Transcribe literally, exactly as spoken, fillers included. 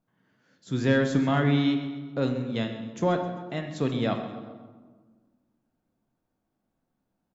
Suzair Sumari, Ng Yan Chuat, and Sonny Yap.